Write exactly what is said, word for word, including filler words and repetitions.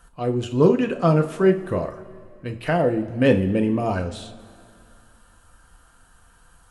I was loaded on a freight car and carried many, many miles.